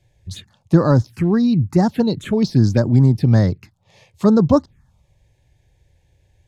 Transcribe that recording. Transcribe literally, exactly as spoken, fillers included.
There are three definite choices that we need to make. From the book